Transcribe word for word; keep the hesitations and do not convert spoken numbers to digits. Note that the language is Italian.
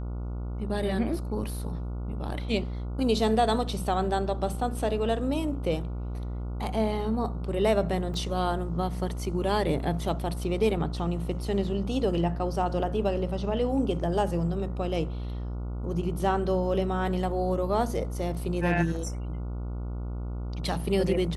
mi pare l'anno Mhm. scorso, mi pare. Sì. Quindi c'è andata, mo ci stava andando abbastanza regolarmente. Eh, eh, mo pure lei, vabbè, non ci va, non va a farsi curare, eh, cioè a farsi vedere, ma c'ha un'infezione sul dito che le ha causato la tipa che le faceva le unghie e da là, secondo me, poi lei, utilizzando le mani, lavoro, cose, si è finita Eh, di... sì, cioè ha finito di potrebbe. peggiorare.